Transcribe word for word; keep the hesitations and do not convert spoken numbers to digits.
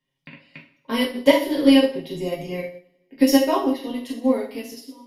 I am definitely open to the idea because I've always wanted to work as a small